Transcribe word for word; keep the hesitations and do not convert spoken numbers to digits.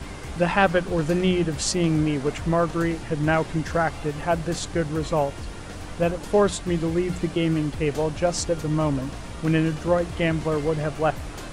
The habit or the need of seeing me, which Marguerite had now contracted, had this good result, that it forced me to leave the gaming table just at the moment when an adroit gambler would have left